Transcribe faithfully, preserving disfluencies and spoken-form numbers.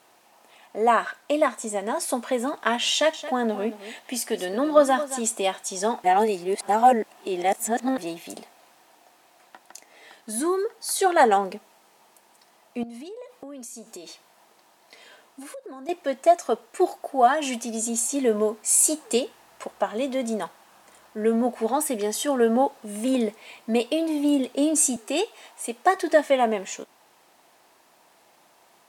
L'art et l'artisanat sont présents à chaque, chaque coin de rue, rue puisque de nombreux artistes et artisans illustrent la Rolles et la vieille ville. Zoom sur la langue. Une ville ou une cité? Vous vous demandez peut-être pourquoi j'utilise ici le mot cité pour parler de Dinan. Le mot courant, c'est bien sûr le mot ville, mais une ville et une cité, c'est pas tout à fait la même chose.